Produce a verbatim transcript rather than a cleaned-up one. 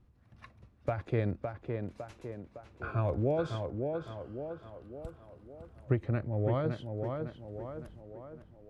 back in, back in, back in, back in. How it was, how it was, how it was, how it was, how it was. Reconnect my wires, reconnect my wires, reconnect my wires.